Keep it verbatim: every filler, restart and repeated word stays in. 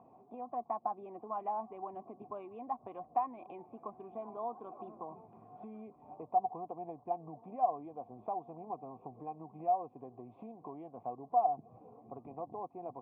¿Qué otra etapa viene? Tú me hablabas de, bueno, este tipo de viviendas, pero están en sí construyendo otro tipo. Sí, estamos con también el plan nucleado de viviendas en Sauce mismo, tenemos un plan nucleado de setenta y cinco viviendas agrupadas, porque no todos tienen la posibilidad